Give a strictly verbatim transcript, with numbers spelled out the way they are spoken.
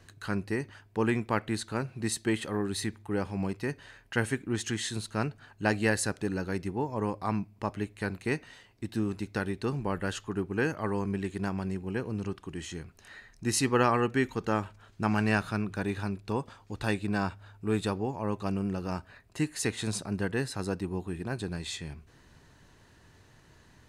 khante polling parties kan dispatch aro receive kuria homoite traffic restrictions kan lagia hisab te lagai dibo aro am public kan ke itu diktari to bardash kuribole aro milikina manibole অনুরোধ করিছে DC bara aro bi kota namania khan gari khan to uthai kina loi jabo aro kanun laga thik sections under de saja dibo koi kina janaise